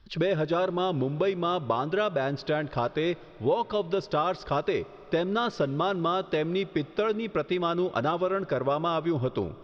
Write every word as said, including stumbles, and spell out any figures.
બે હજારમાં મુંબઈમાં બાંદ્રા બેન્ડસ્ટેન્ડ ખાતે વોક ઓફ ધ સ્ટાર્સ ખાતે તેમના સન્માનમાં તેમની પિત્તળની પ્રતિમાનું અનાવરણ કરવામાં આવ્યું હતું.